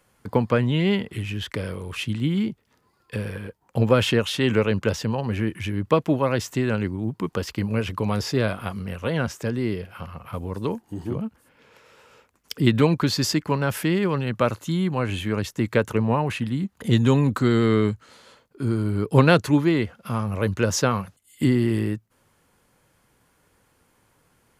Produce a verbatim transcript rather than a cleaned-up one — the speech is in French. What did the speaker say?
accompagné et jusqu'au Chili. Euh, on va chercher le remplacement, mais je ne vais pas pouvoir rester dans le groupe parce que moi, j'ai commencé à, à me réinstaller à, à Bordeaux. Mmh. Tu vois. Et donc, c'est ce qu'on a fait. On est parti. Moi, je suis resté quatre mois au Chili. Et donc, euh, euh, on a trouvé un remplaçant. Et